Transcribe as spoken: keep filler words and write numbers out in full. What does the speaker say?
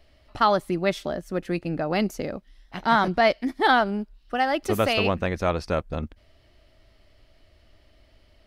policy wish list, which we can go into. Um, but um, what I like to say... So that's say, the one thing it's out of step then.